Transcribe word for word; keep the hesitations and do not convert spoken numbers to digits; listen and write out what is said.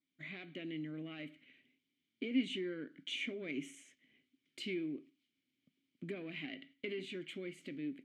or have done in your life, it is your choice to go ahead. It is your choice to move.